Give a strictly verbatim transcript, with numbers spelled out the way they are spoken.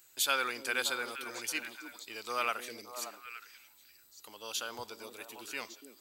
de los intereses de nuestro municipio y de toda la región de Murcia, como todos sabemos desde otra institución.